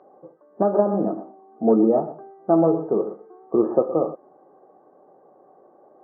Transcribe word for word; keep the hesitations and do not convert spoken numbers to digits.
ନା ଗ୍ରାମୀଣ? ମୂଲିଆ ନା ମଜଦୁର? କୃଷକ